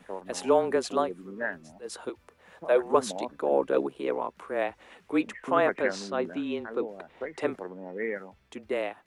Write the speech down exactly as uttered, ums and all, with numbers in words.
As long as life remains, there's hope. Thou rustic God, O hear our prayer. Great Priapus, I thee invoke, temper to dare